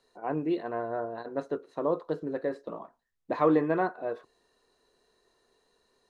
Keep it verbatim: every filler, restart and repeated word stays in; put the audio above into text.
عندي انا هندسه اتصالات قسم ذكاء اصطناعي، بحاول ان انا